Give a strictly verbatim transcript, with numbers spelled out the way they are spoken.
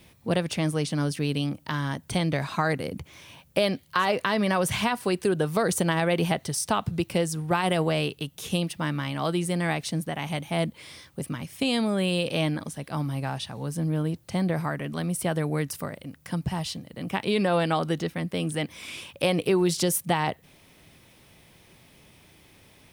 whatever translation I was reading, uh, tender-hearted. And I, I mean, I was halfway through the verse and I already had to stop because right away it came to my mind, all these interactions that I had had with my family. And I was like, oh my gosh, I wasn't really tenderhearted. Let me see other words for it. And compassionate and, you know, and all the different things. And, and it was just that